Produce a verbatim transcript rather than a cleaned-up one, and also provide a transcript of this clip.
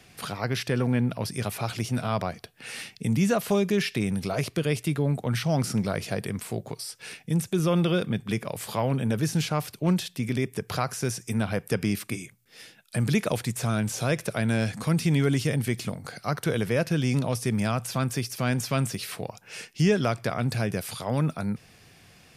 Fragestellungen aus ihrer fachlichen Arbeit. In dieser Folge stehen Gleichberechtigung und Chancengleichheit im Fokus, insbesondere mit Blick auf Frauen in der Wissenschaft und die gelebte Praxis innerhalb der B F G. Ein Blick auf die Zahlen zeigt eine kontinuierliche Entwicklung. Aktuelle Werte liegen aus dem Jahr zweitausendzweiundzwanzig vor. Hier lag der Anteil der Frauen an